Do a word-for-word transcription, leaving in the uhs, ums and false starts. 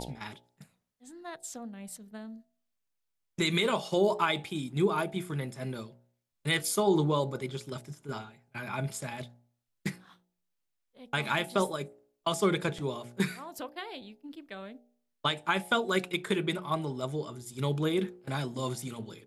It's mad. Isn't that so nice of them? They made a whole I P, new I P for Nintendo, and it sold well, but they just left it to die. I, I'm sad. Like I just... felt like, I'm sorry to cut you off. Oh, it's okay. You can keep going. Like I felt like it could have been on the level of Xenoblade, and I love Xenoblade.